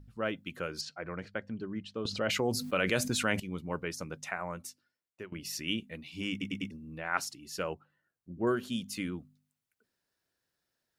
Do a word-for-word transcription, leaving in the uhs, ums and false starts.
right? Because I don't expect him to reach those thresholds. But I guess this ranking was more based on the talent that we see, and he is nasty. So were he to